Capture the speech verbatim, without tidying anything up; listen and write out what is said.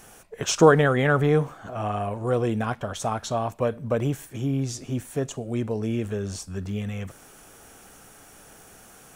extraordinary interview, uh, really knocked our socks off, but but he he's he fits what we believe is the D N A of